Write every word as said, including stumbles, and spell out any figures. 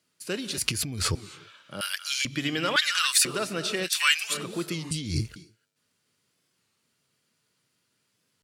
исторический смысл. И переименование этого всегда означает войну с какой-то идеей.